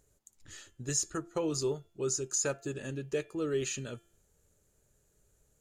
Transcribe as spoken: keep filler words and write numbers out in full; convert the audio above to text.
This proposal was accepted and a declaration of